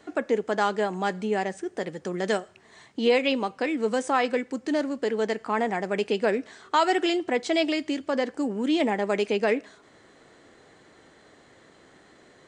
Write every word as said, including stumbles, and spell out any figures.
பட்டிருப்பதாக மத்திய அரசு தெரிவித்துள்ளது. ஏழை மக்கள், விவசாயிகள் புத்துணர்வு பெறுவதற்கான நடவடிக்கைகள், அவர்களின் பிரச்சினைகளை தீர்ப்பதற்கு உரிய நடவடிக்கைகள்